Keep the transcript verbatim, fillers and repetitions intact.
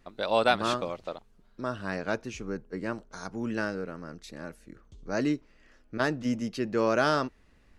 به آدمش کار دارم. من حقیقتشو بهت بگم قبول ندارم همچین حرفیو، ولی من دیدی که دارم